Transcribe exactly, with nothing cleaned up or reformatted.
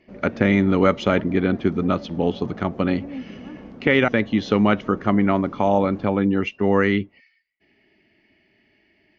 attain the website and get into the nuts and bolts of the company. Kate, thank you so much for coming on the call and telling your story.